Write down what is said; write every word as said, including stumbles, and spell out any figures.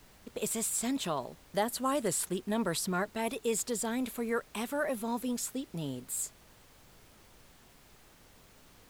It's essential. That's why the Sleep Number Smart Bed is designed for your ever-evolving sleep needs.